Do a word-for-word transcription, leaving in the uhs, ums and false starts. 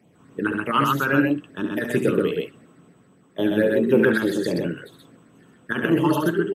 in a transparent and ethical way, and the international standards. National Hospital